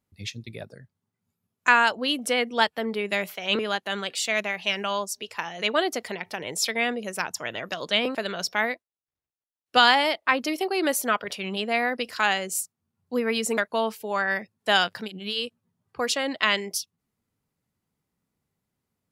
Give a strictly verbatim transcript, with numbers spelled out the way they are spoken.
nation together? Uh, we did let them do their thing. We let them like share their handles because they wanted to connect on Instagram because that's where they're building for the most part. But I do think we missed an opportunity there because we were using Circle for the community portion, and